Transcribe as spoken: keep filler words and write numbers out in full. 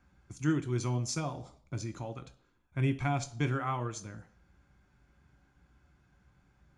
withdrew to his own cell, as he called it, and he passed bitter hours there.